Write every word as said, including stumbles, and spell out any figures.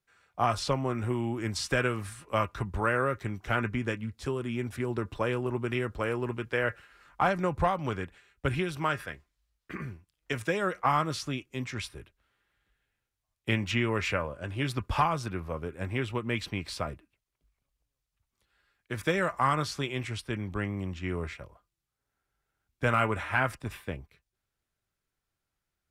uh, someone who, instead of uh, Cabrera, can kind of be that utility infielder, play a little bit here, play a little bit there. I have no problem with it. But here's my thing. If they are honestly interested in Gio Urshela, and here's the positive of it, and here's what makes me excited. If they are honestly interested in bringing in Gio Urshela, then I would have to think